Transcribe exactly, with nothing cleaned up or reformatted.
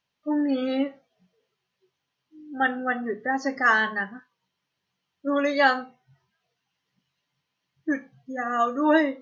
พรุ่งนี้มันวันหยุดราชการนะคะรู้หรือยังหยุดยาวด้วย